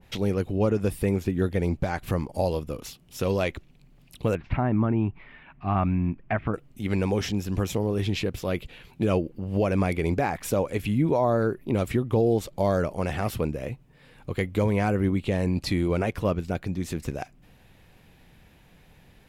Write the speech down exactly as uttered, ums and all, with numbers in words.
like what are the things that you're getting back from all of those? So like whether it's time, money, um, effort, even emotions in personal relationships, like, you know, what am I getting back? So if you are, you know, if your goals are to own a house one day, okay, going out every weekend to a nightclub is not conducive to that.